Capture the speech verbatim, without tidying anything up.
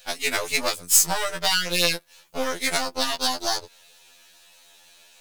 uh, you know, he wasn't smart about it, or, you know, blah, blah, blah.